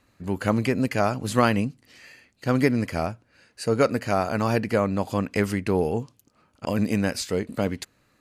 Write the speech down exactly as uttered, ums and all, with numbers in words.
We'll come and get in the car. It was raining. Come and get in the car. So I got in the car and I had to go and knock on every door in, in that street, maybe